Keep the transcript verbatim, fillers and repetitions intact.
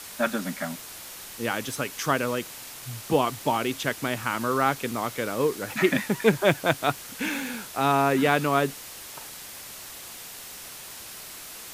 That doesn't count. Yeah, I just like try to like body check my hammer rack and knock it out, right? uh, yeah, no, I.